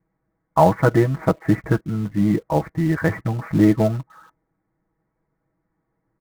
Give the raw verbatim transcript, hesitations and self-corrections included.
Außerdem verzichteten sie auf die Rechnungslegung